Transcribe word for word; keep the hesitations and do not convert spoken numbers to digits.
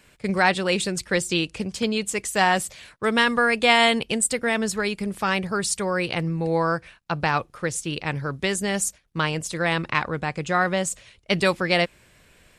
Congratulations, Christy. Continued success. Remember, again, Instagram is where you can find her story and more about Christy and her business. My Instagram, at Rebecca Jarvis. And don't forget,